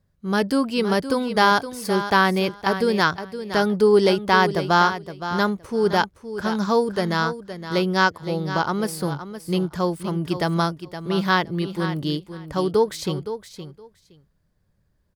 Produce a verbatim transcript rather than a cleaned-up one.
ꯃꯗꯨꯒꯤ ꯃꯇꯨꯡꯗ ꯁꯨꯜꯇꯥꯅꯦꯠ ꯑꯗꯨꯅ ꯇꯪꯗꯨ ꯂꯩꯇꯥꯗꯕ, ꯅꯝꯐꯨꯗ ꯈꯪꯍꯧꯗꯅ ꯂꯩꯉꯥꯛ ꯍꯣꯡꯕ ꯑꯃꯁꯨꯡ ꯅꯤꯡꯊꯧꯐꯝꯒꯤꯗꯃꯛ ꯃꯤꯍꯥꯠ ꯃꯤꯄꯨꯟꯒꯤ ꯊꯧꯗꯣꯛꯁꯤꯡ